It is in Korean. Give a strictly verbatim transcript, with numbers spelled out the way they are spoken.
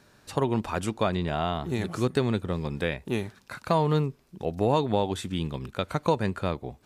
서로 그럼 봐줄 거 아니냐. 예, 그것 때문에 그런 건데 예. 카카오는 뭐하고 뭐하고 시비인 겁니까? 카카오뱅크하고.